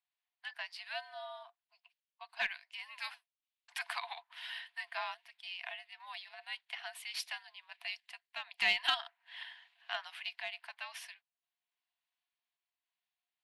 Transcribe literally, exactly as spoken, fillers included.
なんか自分のわかる言動とかをなんかあの時あれでもう言わないって反省したのにまた言っちゃったみたいなあの振り返り方をする